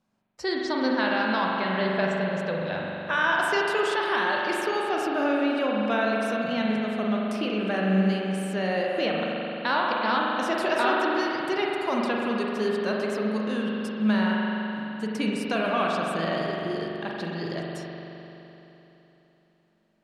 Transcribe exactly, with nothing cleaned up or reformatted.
Typ som den här naken-rejfesten i stolen. Ah, alltså jag tror så här. I så fall så behöver vi jobba liksom enligt någon form av tillvänjningsschema. Ja, okej. Okay, ja. Alltså jag tror, jag tror ja. att det blir direkt kontraproduktivt att liksom gå ut med det tyngsta du har så att säga i artilleriet.